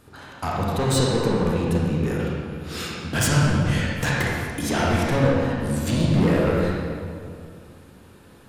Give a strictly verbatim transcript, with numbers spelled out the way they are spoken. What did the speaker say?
A od toho se potom odvíjí ten výběr. Tak já bych ten výběr